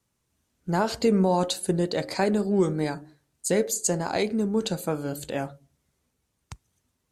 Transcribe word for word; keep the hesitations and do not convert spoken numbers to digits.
Nach dem Mord findet er keine Ruhe mehr, selbst seine eigene Mutter verwirft er.